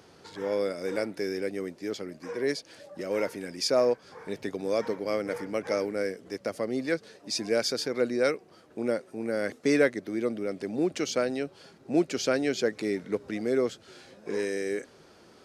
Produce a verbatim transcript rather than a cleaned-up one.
Llevado adelante del año veintidós al veintitrés y ahora finalizado en este comodato que van a firmar cada una de, de estas familias, y se les hace realidad una, una espera que tuvieron durante muchos años, muchos años, ya que los primeros... Eh,